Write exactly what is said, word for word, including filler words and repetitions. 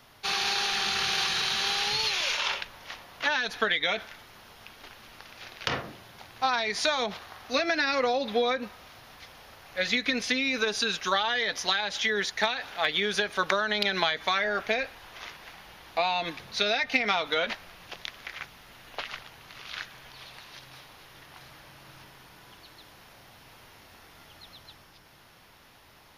Yeah, it's pretty good. Alright, so limbing out old wood. As you can see, this is dry. It's last year's cut. I use it for burning in my fire pit. Um, so that came out good.